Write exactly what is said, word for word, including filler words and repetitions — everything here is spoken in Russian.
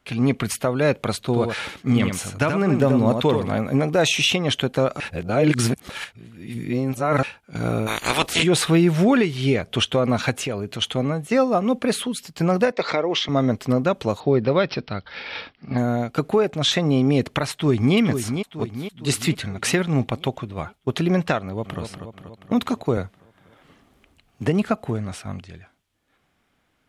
не представляет простого немца. Давным-давно оторвано. Иногда ощущение, что это да, Алекс Винзар. Э, а вот ее своеволие, то, что она хотела и то, что она делала, оно присутствует. Иногда это хороший момент, иногда плохой. Давайте так. Э, какое отношение имеет простой немец не, вот, не, действительно не, к Северному потоку-два? Вот элементарный вопрос. вопрос. Ну вот какое? Да никакое на самом деле.